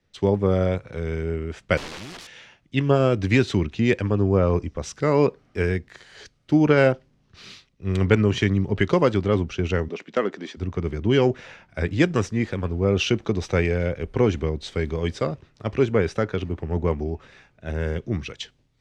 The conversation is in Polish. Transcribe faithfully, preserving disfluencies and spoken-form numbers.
słowe w P. I ma dwie córki, Emmanuelle i Pascal, które będą się nim opiekować, od razu przyjeżdżają do szpitala, kiedy się tylko dowiadują. Jedna z nich, Emmanuelle, szybko dostaje prośbę od swojego ojca, a prośba jest taka, żeby pomogła mu umrzeć.